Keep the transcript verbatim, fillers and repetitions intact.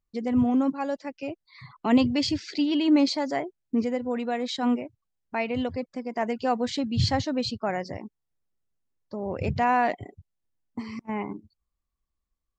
নিজেদের মনও ভালো থাকে, অনেক বেশি ফ্রিলি মেশা যায় নিজেদের পরিবারের সঙ্গে বাইরের লোকের থেকে, তাদেরকে অবশ্যই বিশ্বাসও বেশি করা যায়। তো এটা, হ্যাঁ